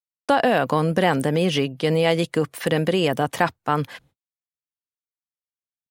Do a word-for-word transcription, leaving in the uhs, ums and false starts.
Åtta ögon brände mig i ryggen när jag gick upp för den breda trappan